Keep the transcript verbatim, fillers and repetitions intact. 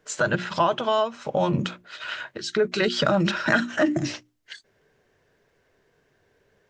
ist da 'ne Frau drauf und ist glücklich und ja.